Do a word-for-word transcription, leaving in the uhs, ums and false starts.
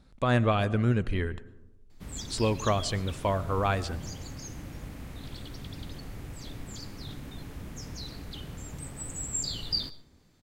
By and by, the moon appeared, slow crossing the far horizon.